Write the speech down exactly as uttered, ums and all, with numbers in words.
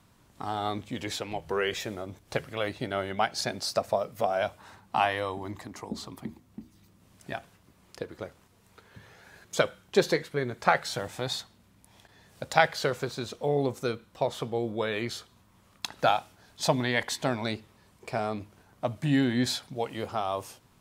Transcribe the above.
and you do some operation, and typically, you know, you might send stuff out via I O and control something. Yeah, typically. So, just to explain attack surface, attack surface is all of the possible ways that somebody externally can abuse what you have